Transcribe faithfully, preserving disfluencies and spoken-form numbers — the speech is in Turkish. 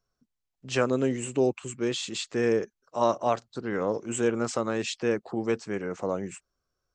Canını yüzde otuz beş işte a- arttırıyor. Üzerine sana işte kuvvet veriyor falan.